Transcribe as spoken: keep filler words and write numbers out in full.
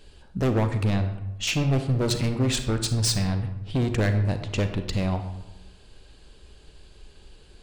They walk again, she making those angry spurts in the sand, he dragging that dejected tail.